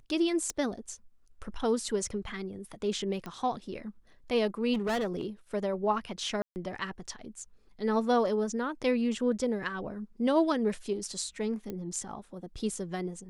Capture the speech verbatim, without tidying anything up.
Gideon Spilett proposed to his companions that they should make a halt here. They agreed readily, for their walk had sharpened their appetites, and although it was not their usual dinner hour, no one refused to strengthen himself with a piece of venison.